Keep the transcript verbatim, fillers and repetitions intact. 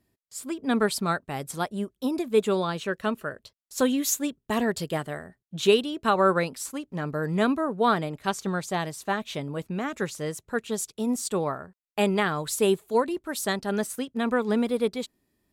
Sleep Number smart beds let you individualize your comfort, so you sleep better together. J D Power ranks Sleep Number number one in customer satisfaction with mattresses purchased in-store. And now, save forty percent on the Sleep Number limited edition.